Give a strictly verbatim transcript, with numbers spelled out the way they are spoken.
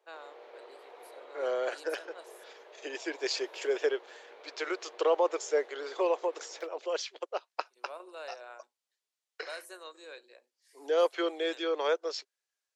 Tamam. Aleykümselam. İyiyim, sen nasılsın? İyidir, teşekkür ederim. Bir türlü tutturamadık, senkronize olamadık selamlaşmada. E, Vallahi ya. Bazen oluyor öyle. Ne yapıyorsun, ne ediyorsun, hayat nasıl?